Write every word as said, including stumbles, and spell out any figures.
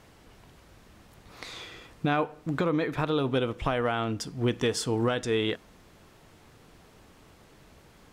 Now, we've got to admit, we've had a little bit of a play around with this already.